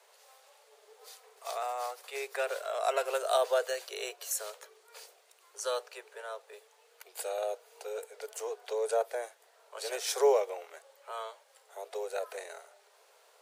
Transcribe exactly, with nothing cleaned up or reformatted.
के घर अलग अलग आबाद है कि एक ही साथ जात के बिना पे? जात इधर जो दो जाते हैं, जिन्हें शुरू आ गाँव में। हाँ हाँ दो जाते हैं यहाँ।